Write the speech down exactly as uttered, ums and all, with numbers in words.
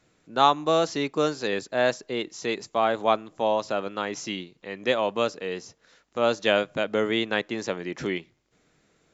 Number sequence is S eight six five one four seven nine C and date of birth is first February nineteen seventy three.